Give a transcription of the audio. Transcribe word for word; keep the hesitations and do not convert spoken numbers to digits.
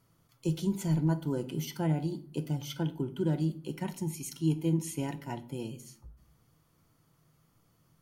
Ekintza armatuek euskarari eta euskal kulturari ekartzen zizkieten zehar-kalteez.